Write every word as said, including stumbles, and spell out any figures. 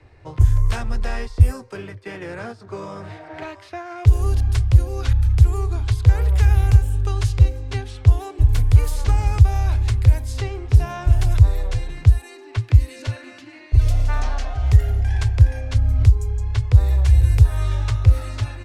Прямо дай сил, полетели разгон. Как зовут твою друга? Сколько раз был с ней, не вспомню. Такие слова, как синца.